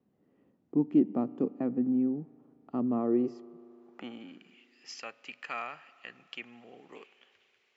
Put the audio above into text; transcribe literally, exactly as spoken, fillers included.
Bukit Batok Avenue, Amaris By Santika, and Ghim Moh Road.